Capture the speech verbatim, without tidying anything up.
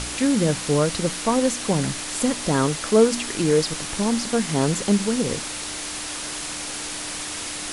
drew therefore to the farthest corner, sat down, closed her ears with the palms of her hands, and waited.